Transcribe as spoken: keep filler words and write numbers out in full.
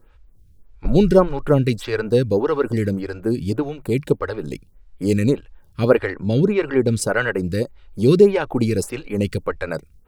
மூன்றாம் நூற்றாண்டைச் சேர்ந்த பௌரவர்களிடம் இருந்து எதுவும் கேட்கப்படவில்லை, ஏனெனில் அவர்கள் மௌரியர்களிடம் சரணடைந்த யோதேயா குடியரசில் இணைக்கப்பட்டனர்.